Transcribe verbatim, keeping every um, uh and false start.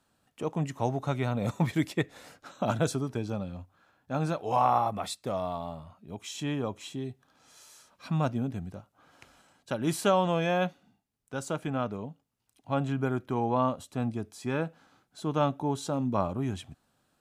조금 거북하게 하네요. 이렇게 안 하셔도 되잖아요. 항상 와 맛있다. 역시 역시 한마디면 됩니다. 자, 리사오노의 데사피나도, 환 질베르토와 스탠 게츠의 소단코 삼바로 이어집니다.